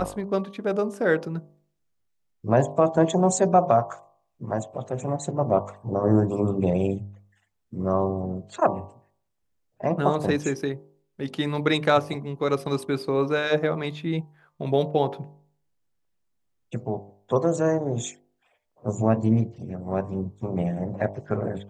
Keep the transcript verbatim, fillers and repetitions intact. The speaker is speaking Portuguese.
máximo enquanto estiver dando certo, né? O mais importante é não ser babaca. O mais importante é não ser babaca. Não iludir ninguém. Não. Sabe? É Não, sei, sei, importante. sei. E que não brincar assim com o coração das pessoas é realmente um bom ponto. Tipo, todas as. Eu vou admitir, eu vou admitir mesmo. É porque eu,